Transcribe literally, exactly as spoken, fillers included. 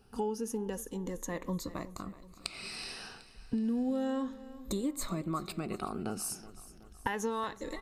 groß ist in, das, in der Zeit und so weiter. Nur geht's halt manchmal nicht anders. Also